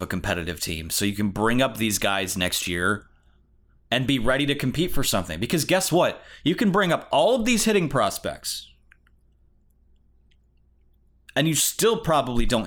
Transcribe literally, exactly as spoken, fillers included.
a competitive team. So you can bring up these guys next year and be ready to compete for something. Because guess what? You can bring up all of these hitting prospects, and you still probably don't